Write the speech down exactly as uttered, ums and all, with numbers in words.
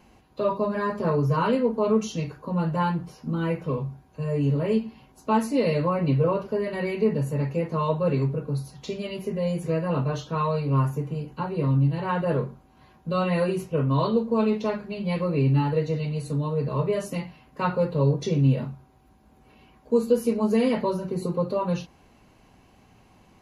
Tokom rata u zalivu poručnik komandant Michael Riley spasio je vojni brod kada je naredio da se raketa obori uprkos činjenici da je izgledala baš kao i vlastiti avioni na radaru. Doneo ispravnu odluku, ali čak ni njegovi nadređeni nisu mogli da objasne kako je to učinio. Kustosi muzeja poznati su po tome što